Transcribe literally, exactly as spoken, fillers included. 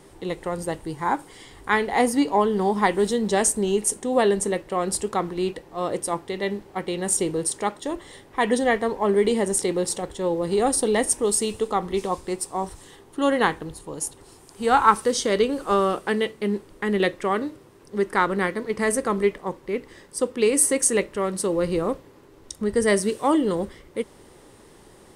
electrons that we have. And as we all know, hydrogen just needs two valence electrons to complete uh, its octet and attain a stable structure. Hydrogen atom already has a stable structure over here. So let's proceed to complete octets of fluorine atoms first. Here, after sharing uh, an, an, an electron with carbon atom, it has a complete octet. So place six electrons over here, because as we all know, it